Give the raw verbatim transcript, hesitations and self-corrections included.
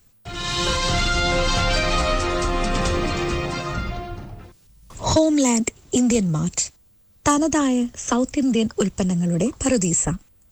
Homeland Indian mart, തനതായ south Indian ഉൽപ്പന്നങ്ങളുടെ പറുദീസ.